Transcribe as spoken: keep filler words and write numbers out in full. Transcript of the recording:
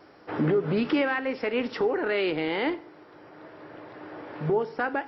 जो बीके वाले शरीर छोड़ रहे हैं वो सब